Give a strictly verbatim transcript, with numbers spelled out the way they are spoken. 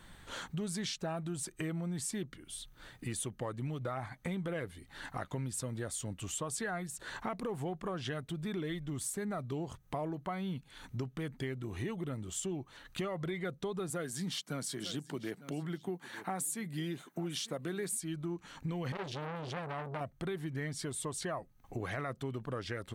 dos estados e municípios. Isso pode mudar em breve. A Comissão de Assuntos Sociais aprovou o projeto de lei do senador Paulo Paim, do P T do Rio Grande do Sul, que obriga todas as instâncias de poder público a seguir o estabelecido no regime geral da Previdência Social. O relator do projeto